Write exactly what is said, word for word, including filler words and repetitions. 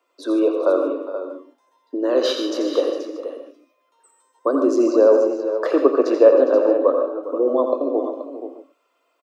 zo ya faru na rashin jin daɗi wanda zai jawo kai baka ji daɗin abin ba mu ma kuma